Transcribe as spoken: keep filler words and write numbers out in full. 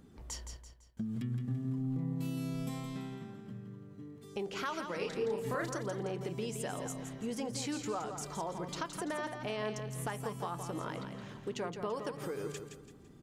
In Calibrate, we will first eliminate the B cells using two drugs called rituximab and cyclophosphamide, which are both approved